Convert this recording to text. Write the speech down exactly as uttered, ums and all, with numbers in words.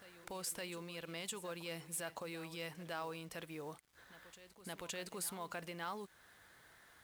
postaju Mir Međugorje, za koju je dao intervju. Na početku smo kardinalu